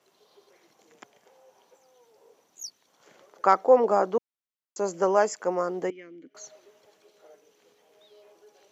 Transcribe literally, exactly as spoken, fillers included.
в каком году создалась команда яндекс